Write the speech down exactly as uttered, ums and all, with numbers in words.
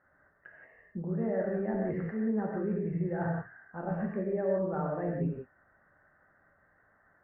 Gure herria diskriminaturik bizi da, arrazakeria hor da oraindik.